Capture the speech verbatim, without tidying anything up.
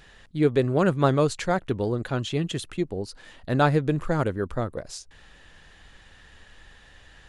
You have been one of my most tractable and conscientious pupils, and I have been proud of your progress.